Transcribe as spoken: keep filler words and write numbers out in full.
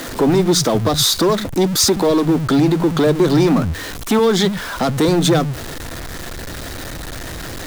Comigo está o pastor e psicólogo clínico Kleber Lima, que hoje atende a